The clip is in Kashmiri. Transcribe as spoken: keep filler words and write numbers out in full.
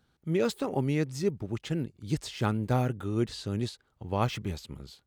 مےٚ ٲس نہٕ وۄمید ز بہٕ وٕچھن یژھ شاندار گٲڑۍ سٲنس واش بے ہس منٛز۔